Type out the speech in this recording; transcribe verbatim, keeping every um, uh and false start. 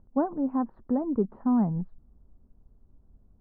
Won't we have splendid times?